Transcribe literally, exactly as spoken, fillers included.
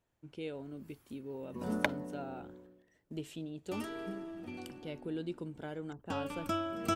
Che ho un obiettivo abbastanza definito, che è quello di comprare una casa